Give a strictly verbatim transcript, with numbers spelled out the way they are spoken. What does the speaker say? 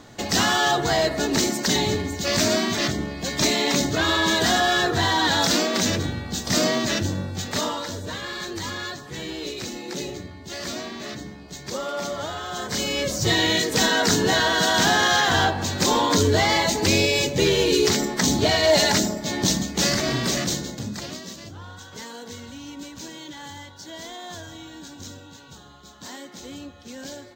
Away from these chains, can't run around, 'cause I'm not free. Oh, these chains of love won't let me be, yeah. Now believe me when I tell you, I think you're